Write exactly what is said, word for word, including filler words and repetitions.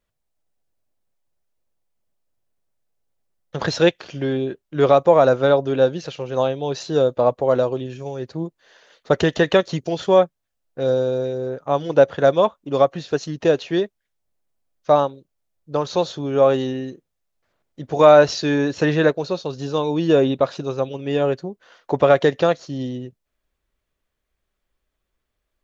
Après, c'est vrai que le, le rapport à la valeur de la vie, ça change énormément aussi euh, par rapport à la religion et tout. Enfin, quel- quelqu'un qui conçoit euh, un monde après la mort, il aura plus facilité à tuer. Enfin, dans le sens où genre, il, il pourra se s'alléger la conscience en se disant oui, euh, il est parti dans un monde meilleur et tout, comparé à quelqu'un qui,